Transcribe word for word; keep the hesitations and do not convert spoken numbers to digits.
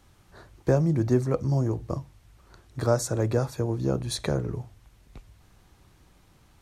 permit le développement urbain, grâce à la gare ferroviaire du Scalo.